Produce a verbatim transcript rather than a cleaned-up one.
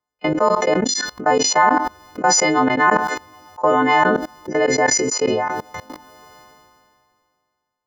En poc temps, Baixar va ser nomenat coronel de l'exèrcit sirià.